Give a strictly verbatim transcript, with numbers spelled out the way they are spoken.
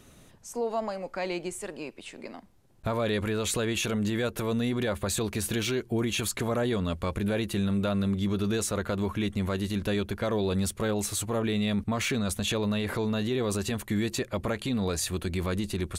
Слово моему коллеге Сергею Пичугину. Авария произошла вечером девятого ноября в поселке Стрижи Уричевского района. По предварительным данным ГИБДД, сорокадвухлетний водитель Тойоты Королла не справился с управлением. Машина сначала наехала на дерево, затем в кювете опрокинулась. В итоге водитель и